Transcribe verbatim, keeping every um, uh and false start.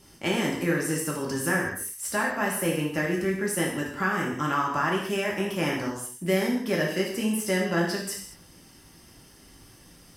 and irresistible desserts. Start by saving thirty-three percent with Prime on all body care and candles. Then get a fifteen stem bunch of... T-